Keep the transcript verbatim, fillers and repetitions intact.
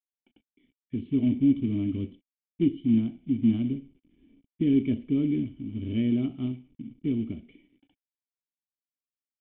Elle se rencontre dans la grotte Pecina Iznad, Perekaskog, Vrela A Perukac.